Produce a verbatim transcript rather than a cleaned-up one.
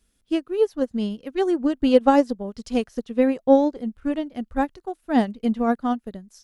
He agrees with me. It really would be advisable to take such a very old and prudent and practical friend into our confidence.